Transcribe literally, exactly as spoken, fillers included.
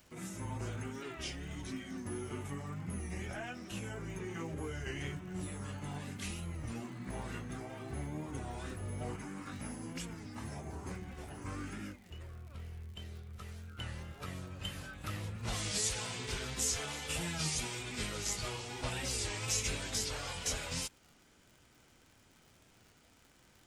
From energy deliver me and carry me away. Here in my kingdom, I am your Lord. I order you to cower and pray. My silence and candy as the lightning strikes down.